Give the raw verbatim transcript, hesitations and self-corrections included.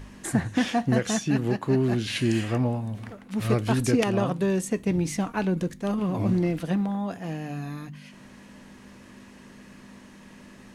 Merci beaucoup, je suis vraiment Vous ravi faites partie alors là. De cette émission Allô Docteur, mmh. on est vraiment... Euh,